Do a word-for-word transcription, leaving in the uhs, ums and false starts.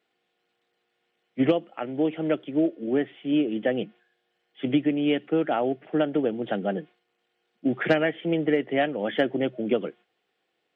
유럽안보협력기구 오에스씨 의장인 지비그니예프 라우 폴란드 외무장관은 우크라이나 시민들에 대한 러시아군의 공격을